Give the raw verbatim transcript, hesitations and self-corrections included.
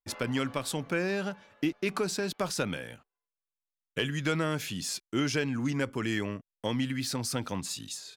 espagnole par son père et écossaise par sa mère. Elle lui donna un fils, Eugène Louis Napoléon, en mille huit cent cinquante-six.